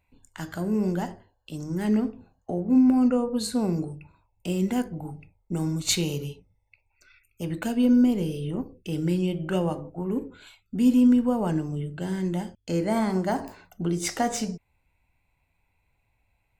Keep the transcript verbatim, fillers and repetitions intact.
akawunga, eŋŋano, obummonde obuzungu, endaggu n'omuceere. Ebika by'emmere eyo emenyeddwa waggulu birimibwa wano mu Uganda era nga buli kika ki